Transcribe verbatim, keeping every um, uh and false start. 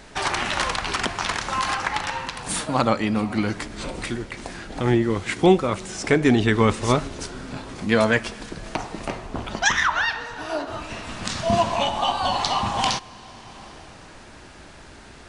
War doch eh nur Glück. Glück. Amigo, Sprungkraft, das kennt ihr nicht, ihr Golfer, wa? Geh mal weg.